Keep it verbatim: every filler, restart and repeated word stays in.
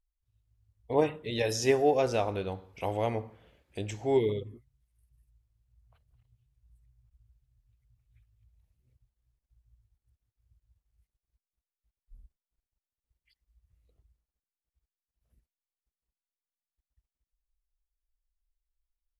Ouais, et il y a zéro hasard dedans, genre vraiment. Et du coup, euh,